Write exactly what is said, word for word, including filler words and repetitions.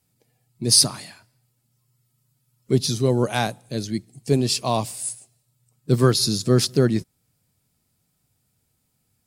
Messiah. Which is where we're at as we finish off the verses. Verse thirty.